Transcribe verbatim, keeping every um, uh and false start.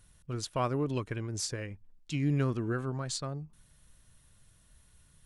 But his father would look at him and say, "Do you know the river, my son?"